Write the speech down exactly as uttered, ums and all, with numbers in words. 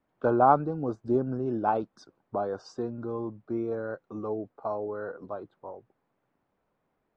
The landing was dimly light by a single bare low-power lightbulb.